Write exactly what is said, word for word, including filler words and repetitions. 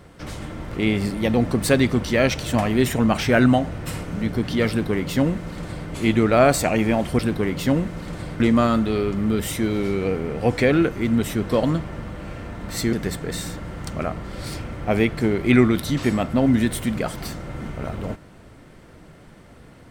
Et il y a donc comme ça des coquillages qui sont arrivés sur le marché allemand du coquillage de collection. Et de là, c'est arrivé entre autres de collection, les mains de monsieur Rockel et de monsieur Korn, c'est cette espèce. Voilà. Avec, euh, et l'holotype est maintenant au musée de Stuttgart. Voilà, donc.